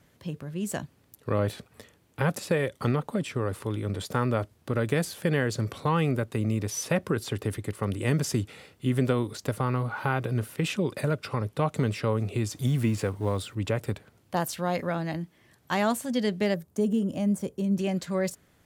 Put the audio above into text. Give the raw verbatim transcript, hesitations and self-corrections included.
paper visa. Right. I have to say, I'm not quite sure I fully understand that, but I guess Finnair is implying that they need a separate certificate from the embassy, even though Stefano had an official electronic document showing his e-visa was rejected. That's right, Ronan. I also did a bit of digging into Indian tourists.